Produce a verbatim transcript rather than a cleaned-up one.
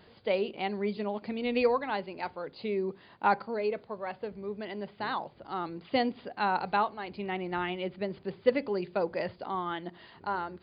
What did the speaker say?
state and regional community organizing effort to uh, create a progressive movement in the South. Um, since uh, about nineteen ninety-nine, it's been specifically focused on um,